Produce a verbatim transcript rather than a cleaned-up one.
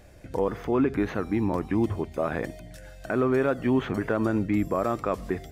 और folic acid भी मौजूद होता है। एलोवेरा जूस विटामिन बी बारह का